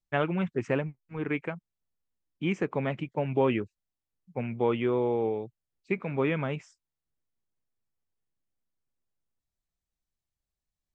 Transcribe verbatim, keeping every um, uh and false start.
algo muy especial, es muy rica y se come aquí con bollo, con bollo, sí, con bollo de maíz.